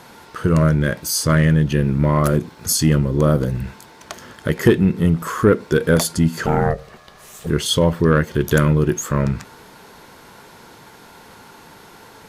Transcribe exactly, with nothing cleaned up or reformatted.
put on that CyanogenMod C M eleven. I couldn't encrypt the S D card. There's software I could have downloaded from